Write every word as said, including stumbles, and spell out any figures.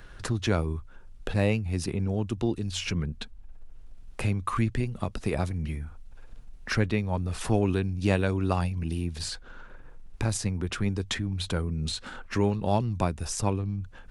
Little Joe, playing his inaudible instrument, came creeping up the avenue, treading on the fallen yellow lime leaves, passing between the tombstones, drawn on by the solemn,